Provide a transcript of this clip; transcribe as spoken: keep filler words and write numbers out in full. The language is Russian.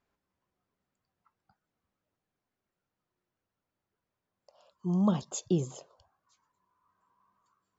мать из